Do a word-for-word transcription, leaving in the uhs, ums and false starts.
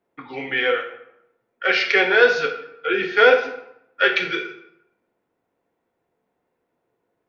Gumir ackanaz, rifat akked